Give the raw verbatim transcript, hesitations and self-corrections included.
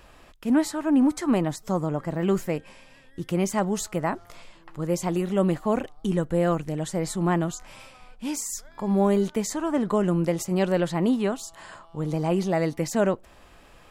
que no es oro ni mucho menos todo lo que reluce, y que en esa búsqueda puede salir lo mejor y lo peor de los seres humanos. Es como el tesoro del Gollum del Señor de los Anillos o el de la Isla del Tesoro.